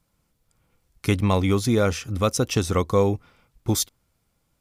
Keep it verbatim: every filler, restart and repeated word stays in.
Keď mal Joziáš dvadsaťšesť rokov, pustil